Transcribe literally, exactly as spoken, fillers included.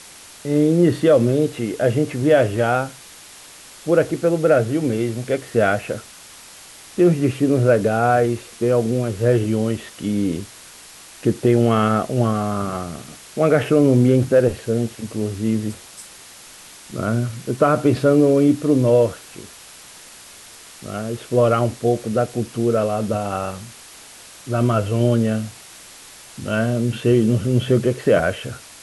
E, inicialmente, a gente viajar por aqui pelo Brasil mesmo. O que é que você acha? Tem uns destinos legais, tem algumas regiões que, que tem uma, uma, uma gastronomia interessante, inclusive, né? Eu estava pensando em ir para o norte, né? Explorar um pouco da cultura lá da, da Amazônia, né? Não sei, não, não sei o que é que você acha.